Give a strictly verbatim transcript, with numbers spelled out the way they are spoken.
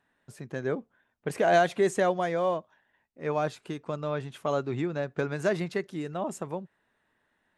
Você entendeu? Por isso que eu acho que esse é o maior. Eu acho que quando a gente fala do Rio, né? Pelo menos a gente aqui, nossa, vamos.